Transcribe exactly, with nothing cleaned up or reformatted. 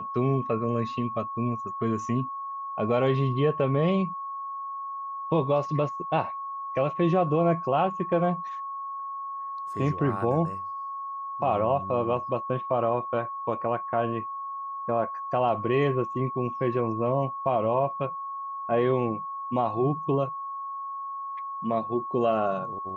atum, fazer um lanchinho com atum, essas coisas assim. Agora, hoje em dia também, pô, gosto bastante. Ah, aquela feijoadona clássica, né? Sempre Feijoada, bom. né? Farofa, eu Hum, gosto bastante de farofa, é, com aquela carne, aquela calabresa, assim, com um feijãozão, farofa. Aí um, uma rúcula, uma rúcula